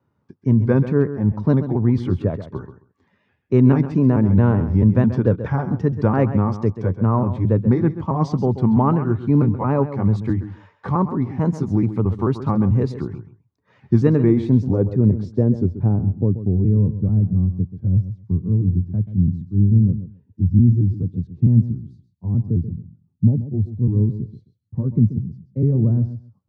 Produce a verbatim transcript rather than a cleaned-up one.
inventor and clinical research expert. In nineteen ninety-nine, he invented a patented diagnostic technology that made it possible to monitor human biochemistry comprehensively for the first time in history. His innovations led to an extensive patent portfolio of diagnostic tests for early detection and screening of diseases such as cancers, autism, multiple sclerosis, Parkinson's, A L S,